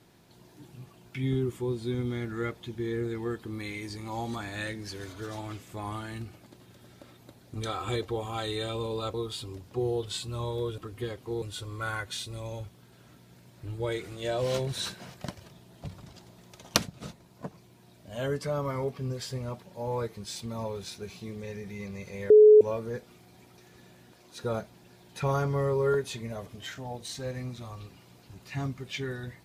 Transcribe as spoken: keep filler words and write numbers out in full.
Beautiful zoom in Reptibator. They work amazing. All my eggs are growing fine. We got hypo high yellow lepos, some bold snows, upper gecko, and some max snow, and white and yellows. And every time I open this thing up, all I can smell is the humidity in the air. Love it. It's got timer alerts. You can have controlled settings on the temperature.